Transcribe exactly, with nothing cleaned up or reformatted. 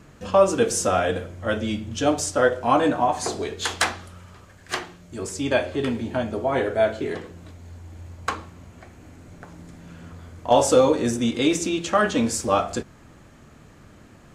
Positive side are the jump start on and off switch. You'll see that hidden behind the wire back here. Also is the A C charging slot to